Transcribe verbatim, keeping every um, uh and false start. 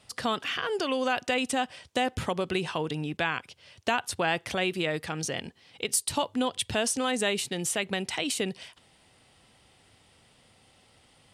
can't handle all that data, they're probably holding you back. That's where Klaviyo comes in. Its top-notch personalization and segmentation